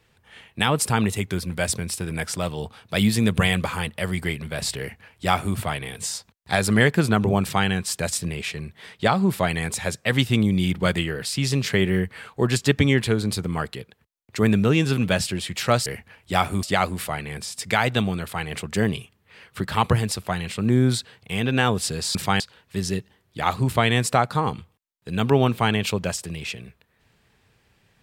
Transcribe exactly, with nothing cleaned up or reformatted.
Now it's time to take those investments to the next level by using the brand behind every great investor, Yahoo Finance. As America's number one finance destination, Yahoo Finance has everything you need, whether you're a seasoned trader or just dipping your toes into the market. Join the millions of investors who trust Yahoo, Yahoo Finance to guide them on their financial journey. For comprehensive financial news and analysis, visit yahoo finance dot com, the number one financial destination.